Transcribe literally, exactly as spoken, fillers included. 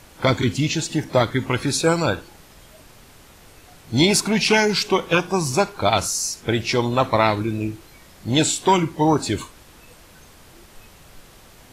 как этических, так и профессиональных. Не исключаю, что это заказ, причем направленный не столь против